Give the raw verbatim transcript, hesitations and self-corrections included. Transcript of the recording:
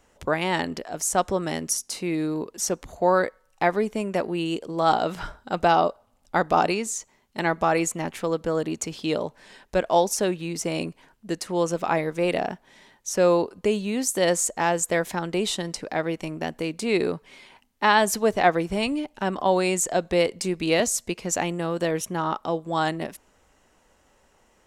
brand of supplements to support everything that we love about our bodies and our body's natural ability to heal, but also using the tools of Ayurveda. So they use this as their foundation to everything that they do. As with everything, I'm always a bit dubious because I know there's not a one